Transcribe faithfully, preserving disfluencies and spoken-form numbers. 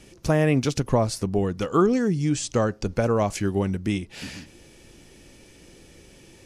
planning just across the board. The earlier you start, the better off you're going to be. Mm-hmm.